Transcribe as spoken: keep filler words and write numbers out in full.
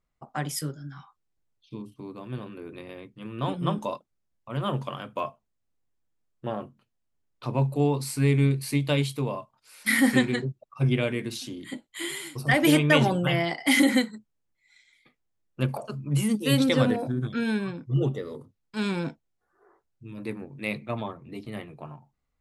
ありそうだな。そうそう、ダメなんだよね。でもな、なんうんか、あれなのかな、やっぱ、まあ、タバコ吸える、吸いたい人は吸える、限られるし、おだいぶ減った酒のイメージがないもん。もんね。ね、こディズニーに来てまで吸うのにうん、思うけど、うん。まあ、でもね、我慢できないのかな。